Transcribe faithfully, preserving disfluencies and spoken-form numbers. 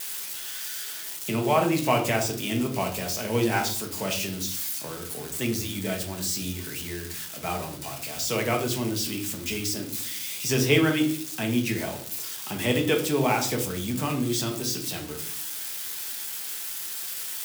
In a lot of these podcasts, at the end of the podcast, I always ask for questions or, or things that you guys want to see or hear about on the podcast. So I got this one this week from Jason. He says, "Hey Remy, I need your help. I'm headed up to Alaska for a Yukon moose hunt this September.